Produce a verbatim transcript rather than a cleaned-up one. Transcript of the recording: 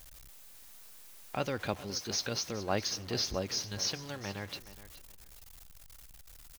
Other couples discuss their likes and dislikes in a similar manner to